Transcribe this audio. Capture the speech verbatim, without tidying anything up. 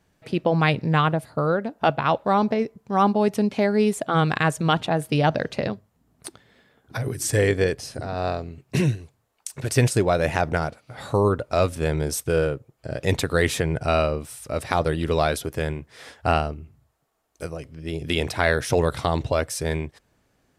People might not have heard about rhombi- rhomboids and teres um, as much as the other two. I would say that um, potentially why they have not heard of them is the uh, integration of of how they're utilized within um, like the the entire shoulder complex. And